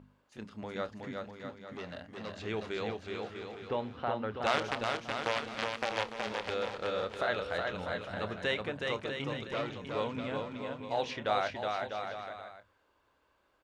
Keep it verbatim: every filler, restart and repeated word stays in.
twintig miljard miljard miljard binnen. En dat is heel veel. Dan gaan er duizend duizend woningen onder de uh, veiligheidsnorm. En dat betekent dat in die duizend woningen, als je daar